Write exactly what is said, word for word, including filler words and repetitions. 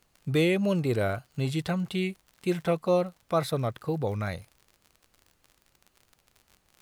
बे मन्दिरा नैजिथामथि तीर्थंकर पार्श्वनाथखौ बाउनाय।